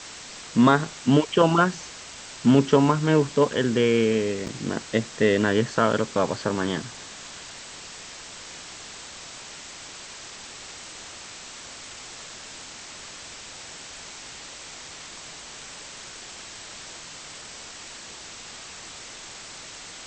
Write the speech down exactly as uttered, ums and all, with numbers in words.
Más, mucho más, mucho más me gustó el de na- este, nadie sabe lo que va a pasar mañana.